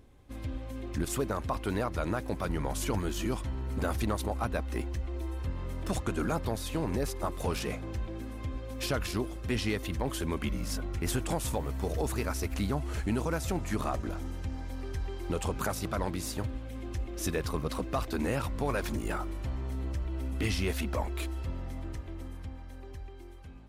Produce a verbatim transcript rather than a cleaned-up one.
Le souhait d'un partenaire d'un accompagnement sur mesure, d'un financement adapté. Pour que de l'intention naisse un projet. Chaque jour, P G F I Banque se mobilise et se transforme pour offrir à ses clients une relation durable. Notre principale ambition, c'est d'être votre partenaire pour l'avenir. P G F I Banque.